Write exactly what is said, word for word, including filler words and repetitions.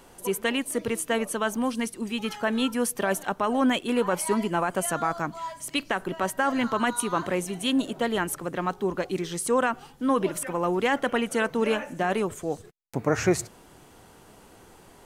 Из столицы представится возможность увидеть комедию «Страсть Аполлона» или «Во всем виновата собака». Спектакль поставлен по мотивам произведений итальянского драматурга и режиссера, нобелевского лауреата по литературе Дарио Фо. По прошествии